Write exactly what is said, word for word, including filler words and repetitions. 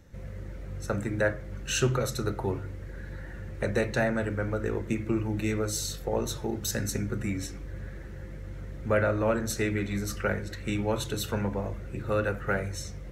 something that shook us to the core. At that time, I remember there were people who gave us false hopes and sympathies. But our Lord and Savior Jesus Christ, He watched us from above. He heard our cries.